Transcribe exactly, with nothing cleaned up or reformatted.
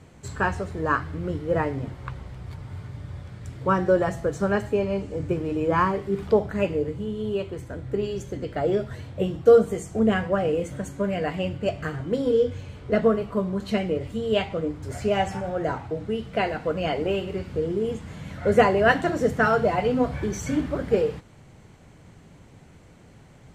casos la migraña. Cuando las personas tienen debilidad y poca energía, que están tristes, decaídos, entonces un agua de estas pone a la gente a mil, la pone con mucha energía, con entusiasmo, la ubica, la pone alegre, feliz, o sea, levanta los estados de ánimo. Y sí, porque